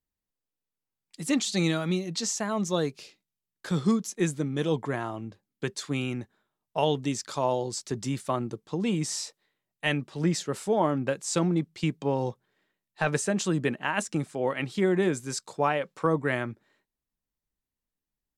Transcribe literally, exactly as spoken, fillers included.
It's interesting, you know, I mean, it just sounds like Cahoots is the middle ground between all of these calls to defund the police and police reform that so many people have essentially been asking for. And here it is, this quiet program